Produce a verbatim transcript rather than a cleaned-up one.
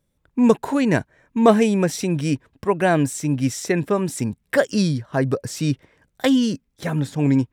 ꯃꯈꯣꯏꯅ ꯃꯍꯩ-ꯃꯁꯤꯡꯒꯤ ꯄ꯭ꯔꯣꯒ꯭ꯔꯥꯝꯁꯤꯡꯒꯤ ꯁꯦꯟꯐꯝꯁꯤꯡ ꯀꯛꯏ ꯍꯥꯏꯕ ꯑꯁꯤ ꯑꯩ ꯌꯥꯝꯅ ꯁꯥꯎꯅꯤꯡꯉꯤ꯫